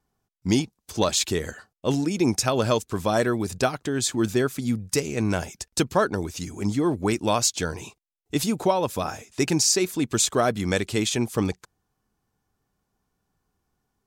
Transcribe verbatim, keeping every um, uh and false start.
Meet PlushCare, a leading telehealth provider with doctors who are there for you day and night to partner with you in your weight loss journey. If you qualify, they can safely prescribe you medication from the